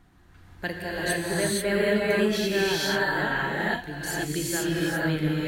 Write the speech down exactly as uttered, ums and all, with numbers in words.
perquè les podem veure créixer ara, a principis del mil novena.